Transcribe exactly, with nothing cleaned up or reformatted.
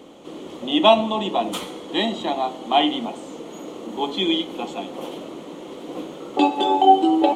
にばん乗り場に電車が参ります。ご注意ください。